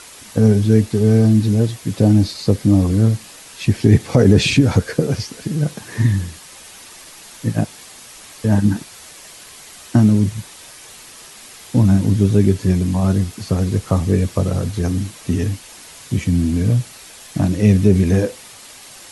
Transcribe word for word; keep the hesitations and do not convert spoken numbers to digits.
E, özellikle öğrenciler bir tanesi satın alıyor. Şifreyi paylaşıyor arkadaşlarıyla. Ya, yani hani u- onu ucuza getirelim bari sadece kahveye para harcayalım diye düşünülüyor. Yani evde bile